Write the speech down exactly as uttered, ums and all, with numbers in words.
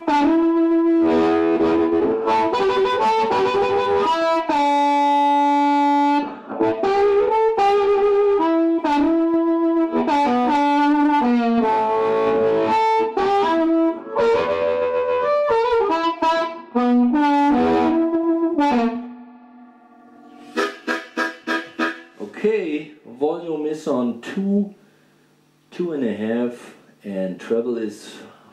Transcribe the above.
Okay, volume is on two, two and a half, and treble is